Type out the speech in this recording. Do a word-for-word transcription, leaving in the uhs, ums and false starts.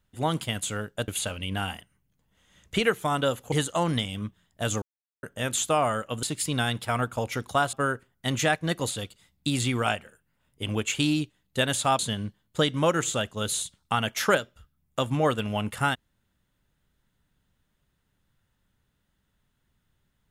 lung cancer at seventy-nine. Peter Fonda, of course, his own name as a writer and star of the sixty-nine counterculture classic and Jack Nicholson Easy Rider, in which he, Dennis Hopper, played motorcyclists on a trip of more than one kind.